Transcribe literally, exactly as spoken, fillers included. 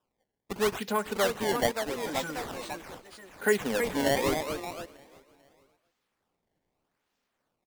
Like you talked about here, this is craziness.